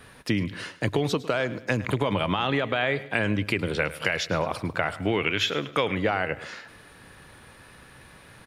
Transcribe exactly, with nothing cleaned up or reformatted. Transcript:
tien en Constantijn. En toen kwam er Amalia bij. En die kinderen zijn vrij snel achter elkaar geboren. Dus de komende jaren